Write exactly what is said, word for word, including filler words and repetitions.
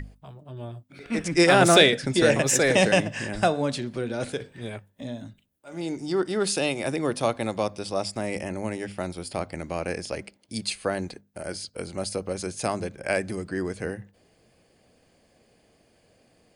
I'm, I'm a. It's, yeah, I'm no, say it. Concerning. Yeah, I'm gonna say it. Yeah. I want you to put it out there. Yeah. Yeah. I mean, you were you were saying. I think we were talking about this last night, and one of your friends was talking about it. It's like each friend, as as messed up as it sounded, I do agree with her.